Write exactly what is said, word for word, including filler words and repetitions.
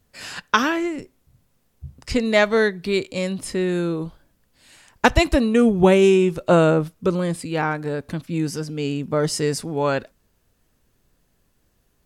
I can never get into, I think the new wave of Balenciaga confuses me versus what